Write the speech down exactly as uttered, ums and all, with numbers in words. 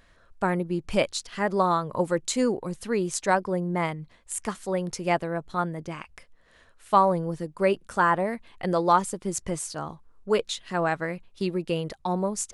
Barnaby pitched headlong over two or three struggling men scuffling together upon the deck, falling with a great clatter and the loss of his pistol, which, however, he regained almost